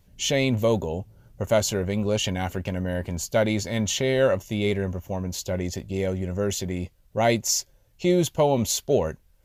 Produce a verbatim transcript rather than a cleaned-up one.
Shane Vogel, professor of English and African American Studies and chair of Theater and Performance Studies at Yale University, writes, Hugh's poem Sport